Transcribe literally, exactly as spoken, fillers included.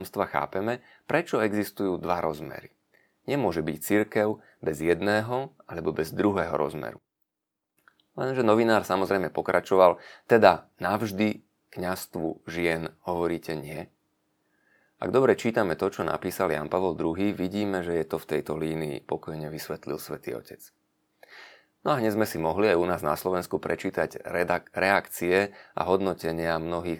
chápeme, prečo existujú dva rozmery. Nemôže byť cirkev bez jedného alebo bez druhého rozmeru. Lenže novinár samozrejme pokračoval, teda navždy kňazstvu žien hovoríte nie. Ak dobre čítame to, čo napísal Ján Pavol druhý, vidíme, že je to v tejto línii pokojne vysvetlil Svätý Otec. No a hneď sme si mohli aj u nás na Slovensku prečítať redak- reakcie a hodnotenia mnohých